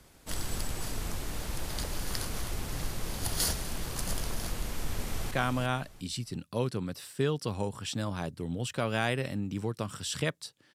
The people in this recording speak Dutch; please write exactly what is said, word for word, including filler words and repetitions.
Camera, je ziet een auto met veel te hoge snelheid door Moskou rijden en die wordt dan geschept